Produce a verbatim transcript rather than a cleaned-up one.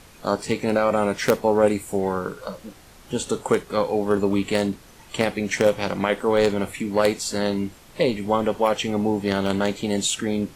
uh, taking it out on a trip already for uh, just a quick uh, over the weekend camping trip. Had a microwave and a few lights, and hey, you wound up watching a movie on a nineteen inch screen